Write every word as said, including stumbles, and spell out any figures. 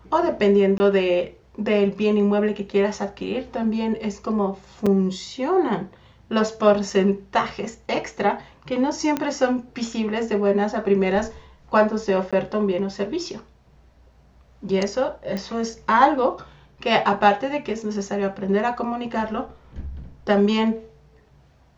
o dependiendo de, del bien inmueble que quieras adquirir, también es como funcionan los porcentajes extra que no siempre son visibles de buenas a primeras cuando se oferta un bien o servicio. Y eso, eso es algo que, aparte de que es necesario aprender a comunicarlo, también